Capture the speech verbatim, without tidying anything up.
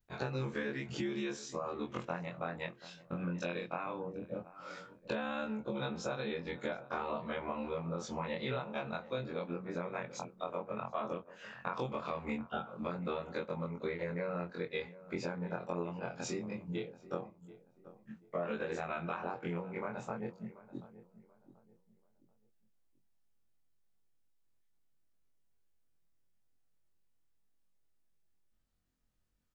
Kan very curious, selalu bertanya-tanya, mencari tahu gitu. Dan kemungkinan besar ya juga kalau memang benar-benar semuanya hilang kan, aku kan juga belum bisa naik pesawat atau kenapa tuh. Aku bakal minta bantuan ke temenku yang di negeri, eh bisa minta tolong nggak ke sini gitu. Baru dari sana entahlah bingung gimana selanjutnya.